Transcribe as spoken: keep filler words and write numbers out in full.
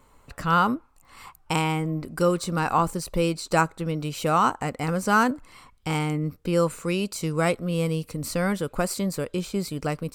dot com and go to my author's page, Doctor Mindy Shaw, at Amazon, and feel free to write me any concerns or questions or issues you'd like me